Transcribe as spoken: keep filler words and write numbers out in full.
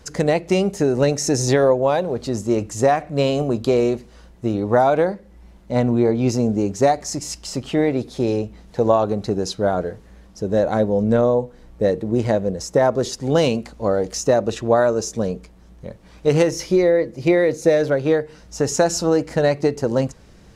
It's connecting to Linksys zero one, which is the exact name we gave the router, and we are using the exact security key to log into this router so that I will know that we have an established link or established wireless link there. It has here, here it says right here, successfully connected to Linksys.